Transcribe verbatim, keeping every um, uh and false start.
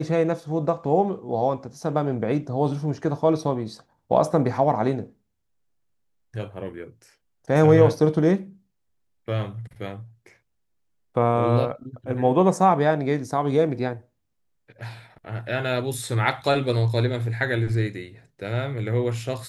شايل نفسه فوق الضغط، وهو وهو انت تسأل بقى من بعيد، هو ظروفه مش كده خالص، هو بيس هو اصلا بيحور علينا. يا نهار ابيض. فاهم هي تمام. وصلته ليه؟ فاهم فاهم. والله. فالموضوع ده صعب يعني، جاي صعب جامد يعني. انا بص معاك قلبا وقالبا في الحاجه اللي زي دي، تمام، اللي هو الشخص